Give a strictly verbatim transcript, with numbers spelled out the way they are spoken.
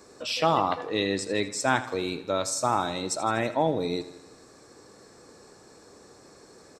The shop is exactly the size I always